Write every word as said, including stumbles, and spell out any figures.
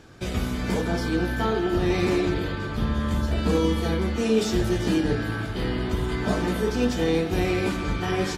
我发现了方位，想不加入地是自己的，我看自己摧毁。